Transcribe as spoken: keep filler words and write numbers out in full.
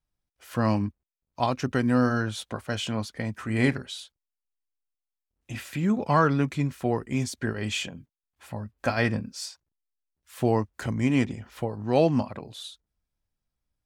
from entrepreneurs, professionals, and creators. If you are looking for inspiration, for guidance, for community, for role models,